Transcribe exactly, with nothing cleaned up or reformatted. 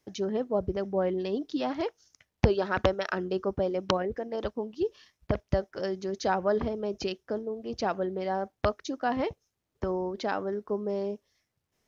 जो है वो अभी तक बॉईल नहीं किया है। तो यहाँ पे मैं अंडे को पहले बॉईल करने रखूँगी। तब तक जो चावल है मैं चेक कर लूँगी। चावल मेरा पक चुका है, तो चावल को मैं